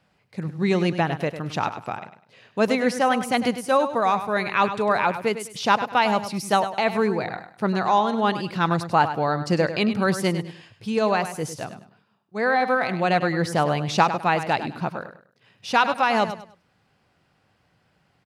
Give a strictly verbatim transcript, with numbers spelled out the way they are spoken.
could really benefit from Shopify. Whether you're selling scented soap or offering outdoor outfits, Shopify helps you sell everywhere, from their all-in-one e-commerce platform to their in-person P O S system. Wherever and whatever you're selling, Shopify's got you covered. Shopify helps